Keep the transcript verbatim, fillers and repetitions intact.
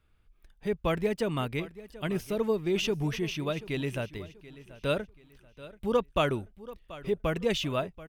हे पडद्याच्या मागे आणि सर्व वेशभूषेशिवाय केले जाते, तर पुरप्पाडू हे पडद्याशिवाय